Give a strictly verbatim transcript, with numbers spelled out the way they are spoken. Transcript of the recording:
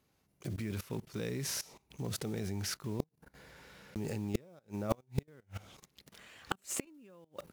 a beautiful place, most amazing school. And yeah, and now I'm here. I've seen your